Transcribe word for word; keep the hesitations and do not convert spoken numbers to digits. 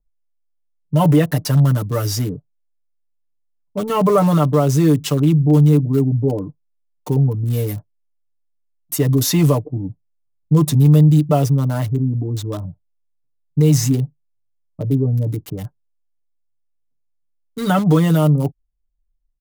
na ọ bụ ya kacha mma na Brazil. Onye ọbụla nọ na Brazil chọrọ ịbụ onye egwuregwu bọọlụ ka o ṅomie ya, Thiago Silva kwuru n'otu n'ime ndị ikpeazụ nọ n'ahịrị igbe ozu ahụ. N'ezie, ọ dịghị onye dịka ya. Nna m bụ onye na-anụ ọkụ